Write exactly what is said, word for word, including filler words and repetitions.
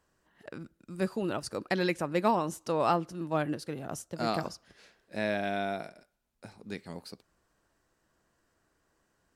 versioner av skum. Eller liksom veganskt och allt vad det nu skulle göras. Det blir ja. kaos. Eh, det kan vi också